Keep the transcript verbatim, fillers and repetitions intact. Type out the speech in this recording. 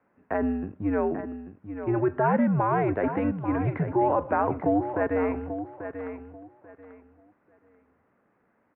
And, you know, and, you know, you know, with that in mind, I think, you know, you can go about goal setting